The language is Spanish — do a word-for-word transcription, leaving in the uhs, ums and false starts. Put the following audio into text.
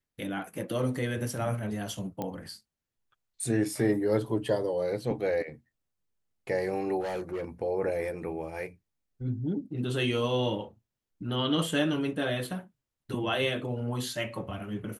que, la, que todos los que viven de ese lado en realidad son pobres. Sí, sí, yo he escuchado eso, que, que hay un lugar bien pobre ahí en Dubái. Ujú. Entonces yo no, no sé, no me interesa. Dubái es como muy seco para mí,